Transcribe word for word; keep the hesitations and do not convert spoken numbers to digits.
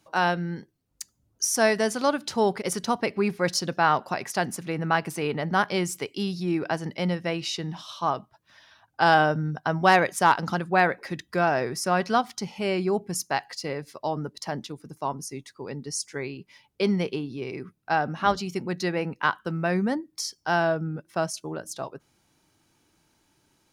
Um, so there's a lot of talk. It's a topic we've written about quite extensively in the magazine, and that is the E U as an innovation hub, um, and where it's at and kind of where it could go. So I'd love to hear your perspective on the potential for the pharmaceutical industry in the E U. Um, how do you think we're doing at the moment? Um, first of all, let's start with